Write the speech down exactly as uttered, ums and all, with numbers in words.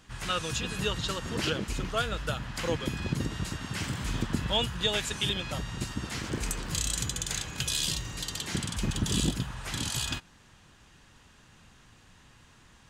Надо научиться делать сначала фуджем. Все правильно? Да. Пробуем. Он делается элементарно.